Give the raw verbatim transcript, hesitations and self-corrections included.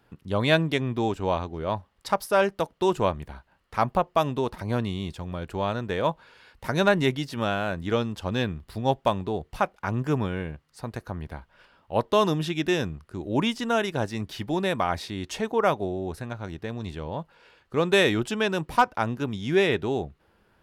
영양갱도 좋아하고요. 찹쌀떡도 좋아합니다. 단팥빵도 당연히 정말 좋아하는데요. 당연한 얘기지만 이런 저는 붕어빵도 팥 앙금을 선택합니다. 어떤 음식이든 그 오리지널이 가진 기본의 맛이 최고라고 생각하기 때문이죠. 그런데 요즘에는 팥 앙금 이외에도